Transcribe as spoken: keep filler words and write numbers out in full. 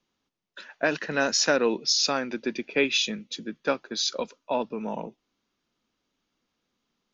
Elkanah Settle signed the dedication to the Duchess of Albemarle.